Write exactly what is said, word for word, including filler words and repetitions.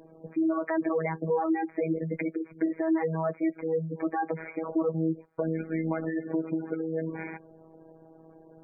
Контроля главная цель закрепить персональную ответственность депутатов всех уровней по межрегиональному служению.